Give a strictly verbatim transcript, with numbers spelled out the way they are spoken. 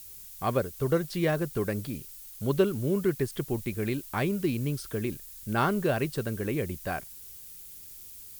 அவர் தொடர்ச்சியாகத் தொடங்கி முதல் மூன்று டெஸ்ட் போட்டிகளில் ஐந்து இன்னிங்ஸ்களில் நான்கு அரைசதங்களை அடித்தார்.